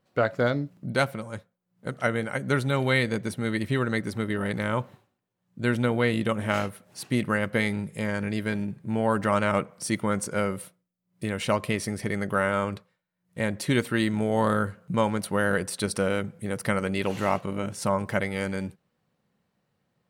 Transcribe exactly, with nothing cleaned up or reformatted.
back then? Definitely. I mean, I, there's no way that this movie, if you were to make this movie right now, there's no way you don't have speed ramping and an even more drawn out sequence of, you know, shell casings hitting the ground and two to three more moments where it's just a, you know, it's kind of the needle drop of a song cutting in. And